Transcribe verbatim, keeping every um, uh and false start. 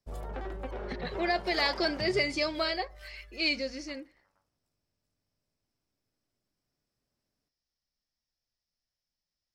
Una pelada con decencia humana y ellos dicen...